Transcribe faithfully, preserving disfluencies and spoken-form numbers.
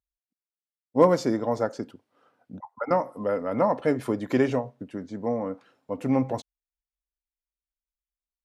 Ouais, ouais, c'est les grands axes et tout. Donc maintenant, bah, maintenant, après, il faut éduquer les gens. Tu te dis, bon, euh, bon, tout le monde pense